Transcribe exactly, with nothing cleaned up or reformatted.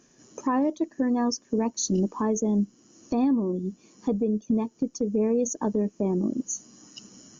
Prior to Kurnell's correction, the Paisan "family" had been connected to various other families.